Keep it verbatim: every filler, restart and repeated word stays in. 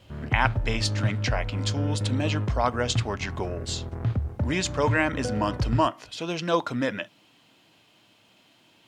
app-based drink tracking tools to measure progress towards your goals. R I A's program is month to month, so there's no commitment.